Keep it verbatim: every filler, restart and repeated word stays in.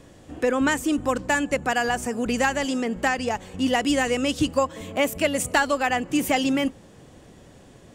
Pero más importante para la seguridad alimentaria y la vida de México es que el Estado garantice alimentos